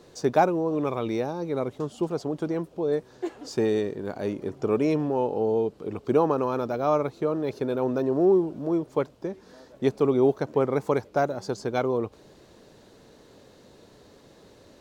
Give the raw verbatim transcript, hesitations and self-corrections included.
hace cargo de una realidad que la región sufre hace mucho tiempo, de se, hay el terrorismo o los pirómanos han atacado a la región y han generado un daño muy, muy fuerte, y esto lo que busca es poder reforestar, hacerse cargo de los